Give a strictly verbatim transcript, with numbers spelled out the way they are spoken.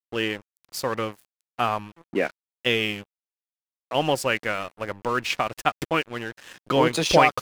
sort of um, yeah. a almost like a like a bird shot at that point when you're going well, it's a point. Shock